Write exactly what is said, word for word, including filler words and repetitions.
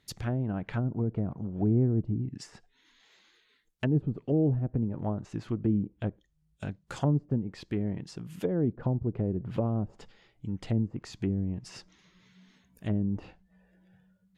It's pain. I can't work out where it is. And this was all happening at once. This would be a, a constant experience, a very complicated, vast, intense experience. And